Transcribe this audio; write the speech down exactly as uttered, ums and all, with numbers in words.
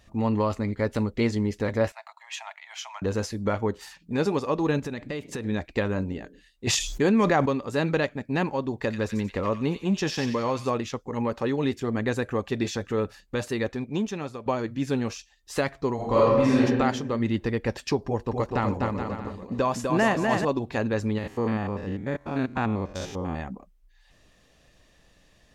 mondva azt nekik egyszerűen, hogy pénzügyminiszterek lesznek, akkor jusson majd ez eszükbe, hogy én azon az adórendszernek egyszerűnek kell lennie. És önmagában az embereknek nem adókedvezményt kell adni, nincs semmi baj azzal, és akkor ha majd, ha jólétről, meg ezekről a kérdésekről beszélgetünk, nincsen az a baj, hogy bizonyos szektorokkal, bizonyos társadalmi rétegeket, csoportokat támogatnak. De azt de ne, ne az adókedvezmények formájában.